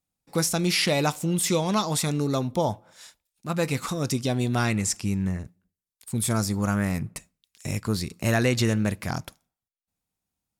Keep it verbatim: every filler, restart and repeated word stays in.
questa miscela funziona o si annulla un po'. Ma perché quando ti chiami Måneskin funziona sicuramente. È così, è la legge del mercato.